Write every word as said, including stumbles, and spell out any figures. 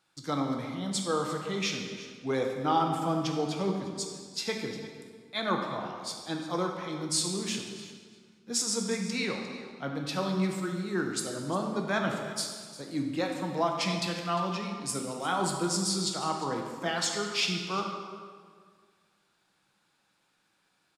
It's going to enhance verification with non-fungible tokens, ticketing, enterprise, and other payment solutions. This is a big deal. I've been telling you for years that among the benefits that you get from blockchain technology is that it allows businesses to operate faster, cheaper,